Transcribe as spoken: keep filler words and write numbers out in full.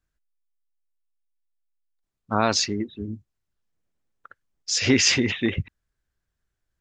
Ah, sí, sí. Sí, sí, sí.